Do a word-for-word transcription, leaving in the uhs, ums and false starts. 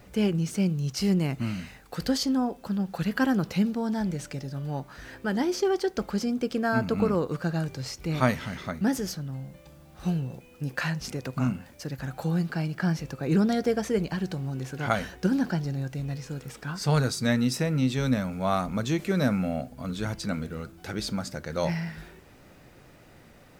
でにせんにじゅうねん、うん、今年のこのこれからの展望なんですけれども、まあ、来週はちょっと個人的なところを伺うとして、うんうんはいはいはい、まずその本に関してとか、うん、それから講演会に関してとかいろんな予定がすでにあると思うんですが、はい、どんな感じの予定になりそうですか？そうですね、にせんにじゅうねんは、まあ、じゅうきゅうねんもじゅうはちねんもいろいろ旅しましたけど、えー